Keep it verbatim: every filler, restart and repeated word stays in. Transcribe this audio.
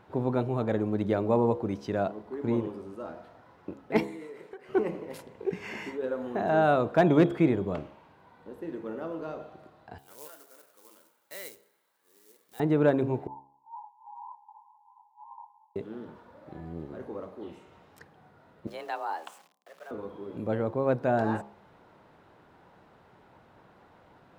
kuvuga nk'uhagarariye umuryango waba bakurikira kuri kandi we twirirwana twirirwana nabo ngabo nanjye buriya ni nk'uko ariko barakuzi ngenda bazi ariko nabo bakuzi mbashobora kuba batanze